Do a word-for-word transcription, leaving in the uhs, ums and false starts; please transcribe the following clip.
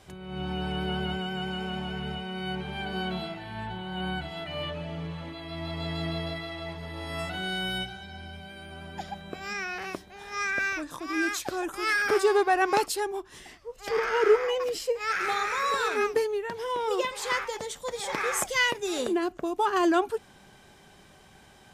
خدایا چیکار کنم؟ کجا ببرم بچه‌مو؟ چرا آروم نمیشه؟ مامان من بمیرم ها. میگم شاید داداش خودشو قیس کرده. نه بابا الان پو...